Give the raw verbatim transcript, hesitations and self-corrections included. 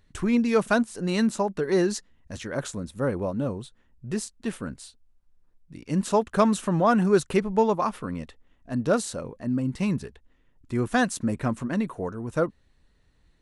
Between the offense and the insult there is, as your excellence very well knows, this difference. The insult comes from one who is capable of offering it, and does so and maintains it. The offense may come from any quarter without